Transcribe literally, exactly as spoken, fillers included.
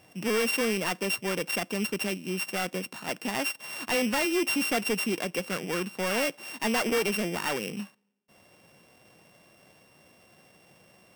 bristling at this word acceptance, which I use throughout this podcast, I invite you to substitute a different word for it, and that word is allowing.